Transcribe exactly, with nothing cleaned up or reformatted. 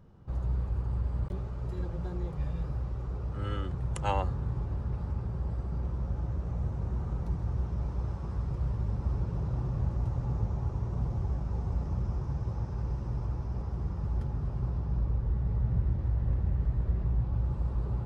तेरा पता नहीं है। हम्म हाँ